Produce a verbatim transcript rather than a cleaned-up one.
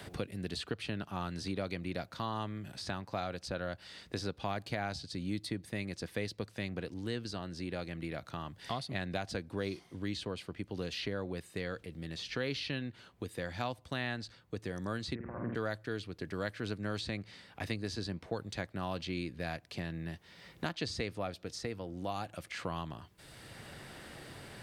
put in the description on z dog m d dot com, SoundCloud, et cetera. This is a podcast. It's a YouTube thing. It's a Facebook thing, but it lives on z dog m d dot com. Awesome. And that's a great resource for people to share with their administration, with their health plans, with their emergency department directors, with their directors of nursing. I think this is important technology that can not just save lives, but save a lot of trauma.